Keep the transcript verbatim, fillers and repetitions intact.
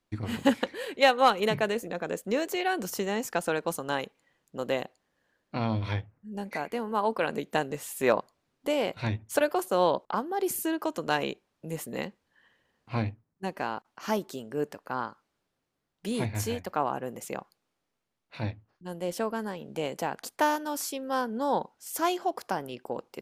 違うの？いや、まあ、田舎です、田舎です。ニュージーランド自然しかそれこそないので、ああ、はい。なんか、でもまあ、オークランド行ったんですよ。で、はい。それこそ、あんまりすることないんですね。はい。なんか、ハイキングとか、ビはいーはいはい。チとかはあるんですよ。はい。なんで、しょうがないんで、じゃあ、北の島の最北端に行こうって